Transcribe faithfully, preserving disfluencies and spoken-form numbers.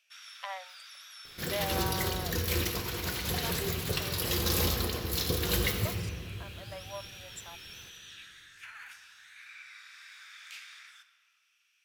And there are plastic tables, um, and they warm you inside.